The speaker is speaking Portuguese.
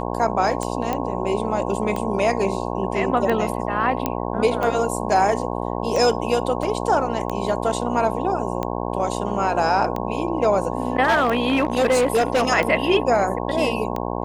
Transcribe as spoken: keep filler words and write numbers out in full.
kbytes, né? De mesma, os mesmos megas de Mesma internet, velocidade. mesma Aham. velocidade. E eu, e eu tô testando, né? E já tô achando maravilhosa. Tô achando maravilhosa. Ah, Não, e o e eu, preço, eu então, tenho mas é fixo amiga esse preço? que